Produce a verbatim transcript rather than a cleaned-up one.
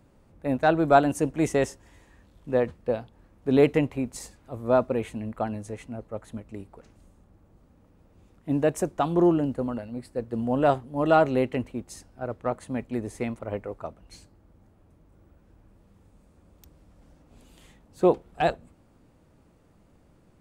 The enthalpy balance simply says that uh, the latent heats of evaporation and condensation are approximately equal, and that is a thumb rule in thermodynamics, that the molar, molar latent heats are approximately the same for hydrocarbons. So, uh,